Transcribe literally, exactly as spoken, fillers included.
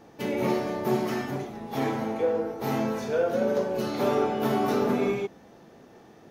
อยู่กับเธอคนนี้